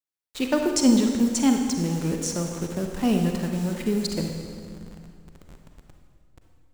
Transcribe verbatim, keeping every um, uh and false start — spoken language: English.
She felt a tinge of contempt mingle itself with her pain at having refused him.